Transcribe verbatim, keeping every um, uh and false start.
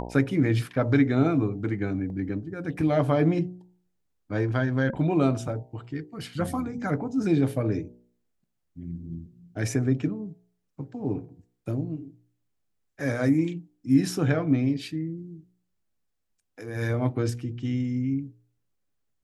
Só que em vez de ficar brigando, brigando e brigando, brigando, aquilo lá vai me, vai, vai, vai acumulando, sabe? Porque, poxa, já falei, cara, quantas vezes já falei? Uhum. Aí você vê que não, pô, então, é, aí isso realmente é uma coisa que, que